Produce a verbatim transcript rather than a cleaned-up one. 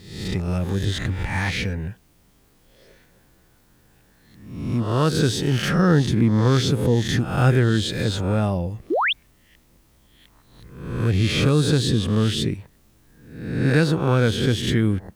love with his compassion. He wants us in turn to be merciful to others as well. When he shows us his mercy, he doesn't want us just to